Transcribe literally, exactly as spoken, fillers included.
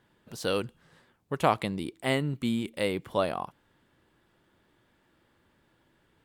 episode, we're talking the N B A playoff.